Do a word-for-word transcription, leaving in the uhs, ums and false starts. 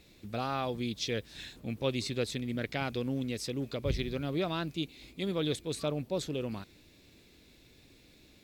Vlahovic, un po' di situazioni di mercato, Nunez, Lucca, poi ci ritorniamo più avanti. Io mi voglio spostare un po' sulle romane.